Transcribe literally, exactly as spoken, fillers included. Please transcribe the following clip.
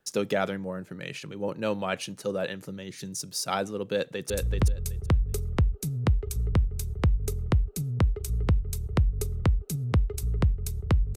still gathering more information. We won't know much until that inflammation subsides a little bit. They did, they did, they did.